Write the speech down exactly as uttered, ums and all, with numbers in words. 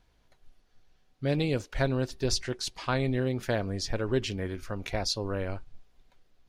Many of Penrith district's pioneering families had originated from Castlereagh.